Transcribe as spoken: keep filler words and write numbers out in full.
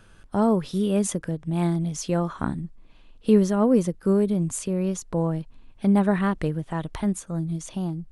Oh, he is a good man, is Johann. He was always a good and serious boy, and never happy without a pencil in his hand.